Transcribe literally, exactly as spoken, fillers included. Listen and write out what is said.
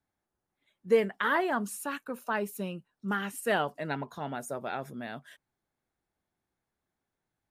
then I am sacrificing myself, and I'm going to call myself an alpha male,